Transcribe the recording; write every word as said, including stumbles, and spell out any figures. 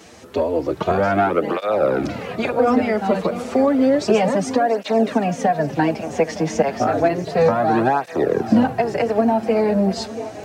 All of the class ran out of blood. You were on the air for, what, four years? Yes, it started June twenty-seventh, nineteen sixty-six. Five, I went to... Five and a half years. No, it, was, it went off the air in...